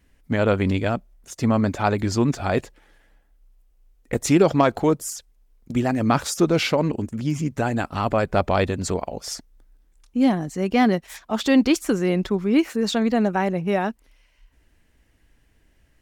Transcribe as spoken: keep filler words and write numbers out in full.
mehr oder weniger, das Thema mentale Gesundheit. Erzähl doch mal kurz, wie lange machst du das schon und wie sieht deine Arbeit dabei denn so aus? Ja, sehr gerne. Auch schön, dich zu sehen, Tobi. Das ist schon wieder eine Weile her.